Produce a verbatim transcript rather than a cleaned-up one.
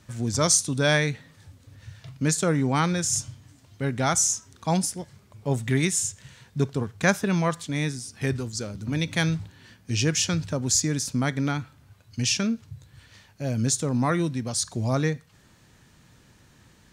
With us today, Mister Ioannis Bergas, Consul of Greece, Doctor Catherine Martinez, Head of the Dominican Egyptian Tabusiris Magna Mission, uh, Mister Mario Di Pasquale,